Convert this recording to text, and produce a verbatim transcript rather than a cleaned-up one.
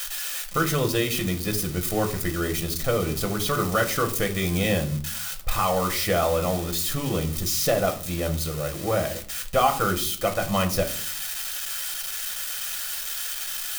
Virtualization existed before configuration as code, and so we're sort of retrofitting in PowerShell and all of this tooling to set up V Ms the right way. Docker's got that mindset